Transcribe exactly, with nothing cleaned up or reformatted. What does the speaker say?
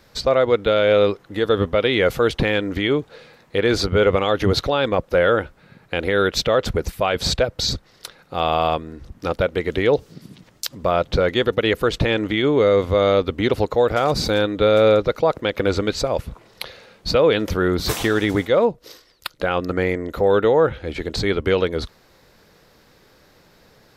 Just thought I would uh, give everybody a first-hand view. It is a bit of an arduous climb up there, and here it starts with five steps. Um, not that big a deal, but uh, give everybody a first-hand view of uh, the beautiful courthouse and uh, the clock mechanism itself. So in through security we go, down the main corridor. As you can see, the building is